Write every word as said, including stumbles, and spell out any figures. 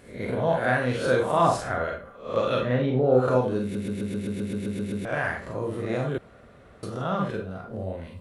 It will not vanish so fast, however, but many more goblins back over the under of the mountain that morning.